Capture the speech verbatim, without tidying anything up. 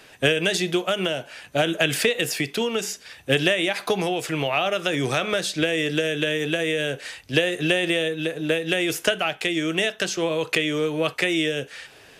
نجد أن الفائز في تونس لا يحكم، هو في المعارضة، يهمش، لا لا لا لا لا لا, لا, لا يستدعى كي يناقش وكي وكي